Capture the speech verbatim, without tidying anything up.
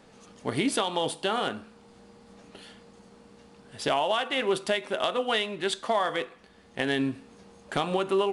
Well, he's almost done. See, all I did was take the other wing, just carve it, and then come with the little